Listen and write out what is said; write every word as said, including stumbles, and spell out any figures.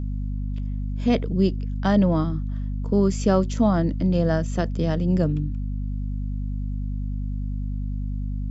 Hedwig Anwar, Koh Seow Chuan and Neila Sathyalingam.